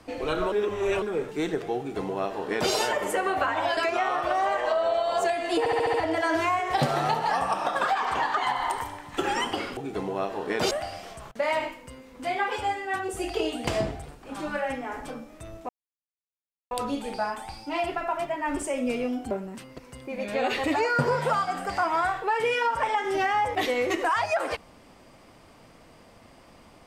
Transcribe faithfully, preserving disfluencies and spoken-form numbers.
Wala namang mo yan eh. Kaya pogi ka mukha ko. Sa babae? Kaya nga. Sortihan na lang yan. Pogi ka mukha ko. Ben, dahil nakita na namin si Caleb. Itsura niya. Pogi, diba? Ngayon ipapakita namin sa inyo yung na. Pipicture ko ta. Bakit ko tanga? Mali, okay lang yan. Ayaw!